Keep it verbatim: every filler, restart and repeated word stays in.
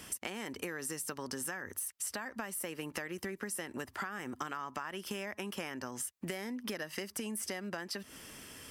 and irresistible desserts. Start by saving thirty-three percent with Prime on all body care and candles. Then get a fifteen-stem bunch of